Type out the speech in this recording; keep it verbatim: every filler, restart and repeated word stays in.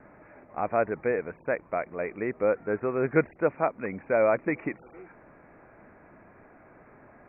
I've had a bit of a setback lately, but there's other good stuff happening, so I think it's